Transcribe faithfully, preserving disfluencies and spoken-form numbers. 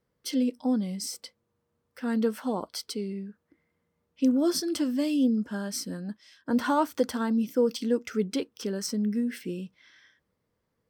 brutally honest, kind of hot too. He wasn't a vain person, and half the time he thought he looked ridiculous and goofy.